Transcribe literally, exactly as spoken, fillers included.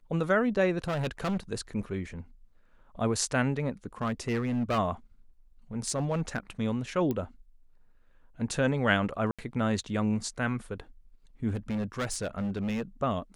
On the very day that I had come to this conclusion, I was standing at the Criterion bar, when someone tapped me on the shoulder, and turning round I recognised young Stamford, who had been a dresser under me at Bart's.